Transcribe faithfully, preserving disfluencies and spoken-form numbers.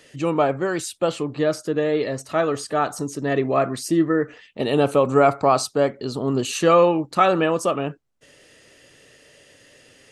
Joined by a very special guest today, as Tyler Scott, Cincinnati wide receiver and N F L draft prospect, is on the show. Tyler, man, what's up, man?